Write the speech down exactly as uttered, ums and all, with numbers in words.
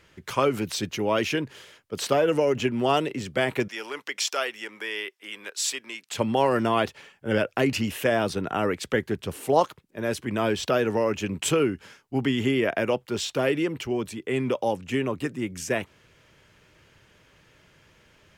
the COVID situation. But State of Origin one is back at the Olympic Stadium there in Sydney tomorrow night, and about eighty thousand are expected to flock. And as we know, State of Origin two will be here at Optus Stadium towards the end of June. I'll get the exact